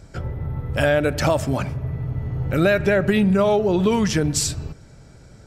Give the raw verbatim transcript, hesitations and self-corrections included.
And a tough one. And let there be no illusions.